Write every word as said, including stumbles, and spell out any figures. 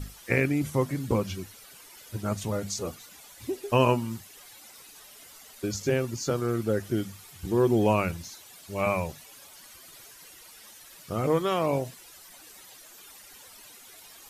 any fucking budget, and that's why it sucks. um, they stand at the center that could blur the lines. Wow. I don't know.